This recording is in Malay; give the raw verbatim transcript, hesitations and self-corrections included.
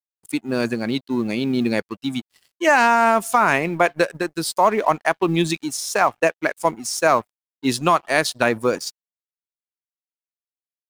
fitness, dengan itu, dengan ini, dengan Apple T V. Yeah, fine, but the, the, the story on Apple Music itself, that platform itself, is not as diverse.